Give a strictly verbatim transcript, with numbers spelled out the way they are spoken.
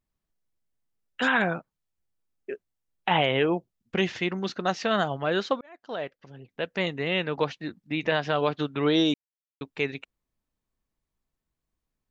Cara, é, eu prefiro música nacional, mas eu sou bem eclético, velho. Dependendo, eu gosto de, de internacional, eu gosto do Drake, do Kendrick